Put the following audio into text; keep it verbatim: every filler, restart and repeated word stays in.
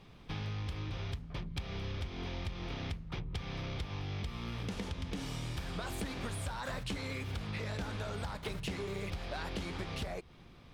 My secret side I keep hid under lock and key. I keep it caged.